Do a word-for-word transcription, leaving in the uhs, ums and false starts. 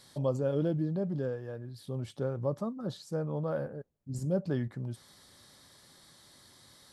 Ama yani öyle birine bile, yani sonuçta vatandaş, sen ona e, hizmetle yükümlüsün.